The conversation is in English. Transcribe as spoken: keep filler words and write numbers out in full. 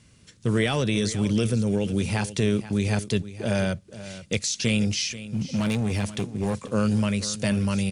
The reality is we live in the world. We have to we have to uh, exchange money. We have to work, earn money, spend money.